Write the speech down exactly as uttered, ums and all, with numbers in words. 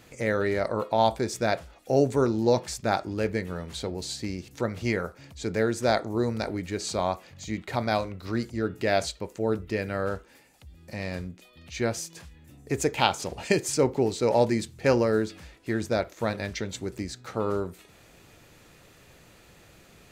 area or office that overlooks that living room. So we'll see from here. So there's that room that we just saw. So you'd come out and greet your guests before dinner, and just, it's a castle. It's so cool. So all these pillars, here's that front entrance with these curved